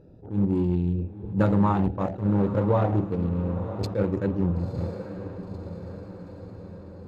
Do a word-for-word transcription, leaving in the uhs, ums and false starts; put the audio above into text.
Quindi da domani partono nuovi traguardi che che spero di raggiungere.